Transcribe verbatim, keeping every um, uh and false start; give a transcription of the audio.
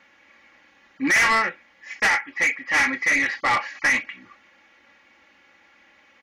Never stop to take the time to tell your spouse thank you.